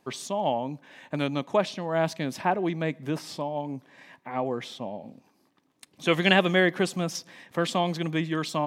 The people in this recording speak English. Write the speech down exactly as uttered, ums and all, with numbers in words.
for song. And then the question we're asking is, how do we make this song our song? So if you're going to have a Merry Christmas, first song is going to be your song.